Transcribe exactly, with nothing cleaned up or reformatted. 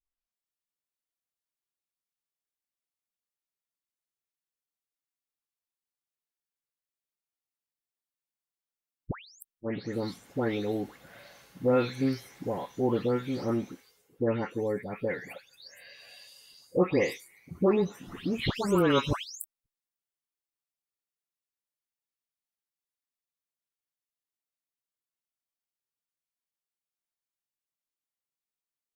Because I'm playing an old version, well, older version, I don't have to worry about that. Okay, please, each summon in the